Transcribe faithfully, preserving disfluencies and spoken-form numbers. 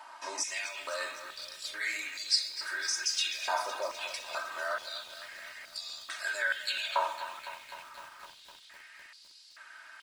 Who's now led three cruises to Africa and America. And they're, you know,